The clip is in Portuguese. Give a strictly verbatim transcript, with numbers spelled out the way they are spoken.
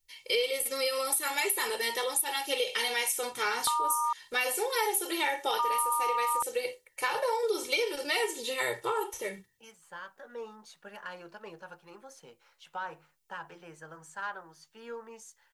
Eles não iam lançar mais nada, né? Até lançaram aquele Animais Fantásticos, mas não era sobre Harry Potter. Essa série vai ser sobre cada um dos livros mesmo de Harry Potter? Exatamente. Porque, ai, eu também, eu tava que nem você. Tipo, ai, tá, beleza, lançaram os filmes,